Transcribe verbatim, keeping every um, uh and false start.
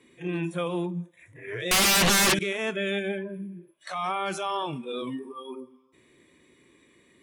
and told. They're together, cars on the road.